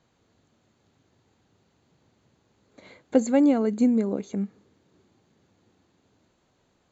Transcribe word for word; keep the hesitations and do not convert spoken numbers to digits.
позвони аладдин милохин